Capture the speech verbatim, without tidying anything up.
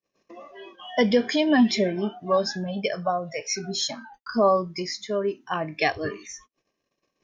A documentary was made about the exhibition, called "The Story Art Galleries".